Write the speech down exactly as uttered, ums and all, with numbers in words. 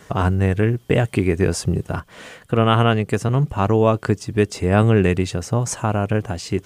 아내를 빼앗기게 되었습니다. 그러나 하나님께서는 바로와 그 집에 재앙을 내리셔서 사라를 다시